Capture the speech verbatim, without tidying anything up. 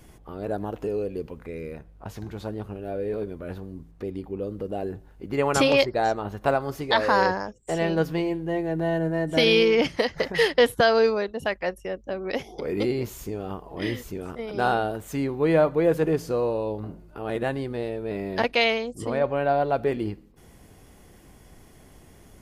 A ver, a Marte duele porque hace muchos años que no la veo y me parece un peliculón total. Y tiene buena Sí, música además. Está la música de... ajá, En el sí. dos mil... Sí, está muy buena esa canción también. Buenísima, buenísima. Sí. Nada, sí, voy a, voy a hacer eso, a Mayrani, me, me, Ok, me voy a sí. poner a ver la peli.